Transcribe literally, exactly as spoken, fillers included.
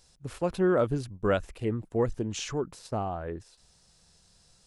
The flutter of his breath came forth in short sighs.